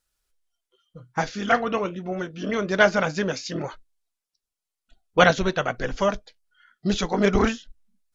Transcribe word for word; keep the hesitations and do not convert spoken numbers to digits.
afilango donc libumu bimi on dirait ça na zemi ya six mois wana so beta ba belle forte mission comme rouge